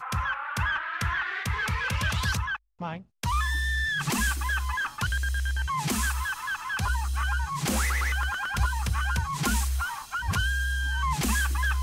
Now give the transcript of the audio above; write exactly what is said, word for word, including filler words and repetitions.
Mine.